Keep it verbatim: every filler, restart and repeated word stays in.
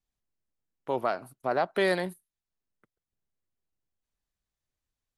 Pô, vai, vale a pena, hein?